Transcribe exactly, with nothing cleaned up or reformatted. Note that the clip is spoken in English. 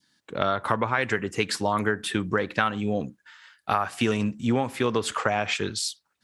uh, carbohydrate, it takes longer to break down, and you won't uh, feeling you won't feel those crashes